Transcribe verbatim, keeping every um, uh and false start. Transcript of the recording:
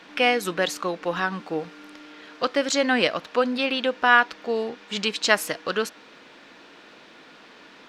také zuberskou pohanku. Otevřeno je od pondělí do pátku, vždy v čase od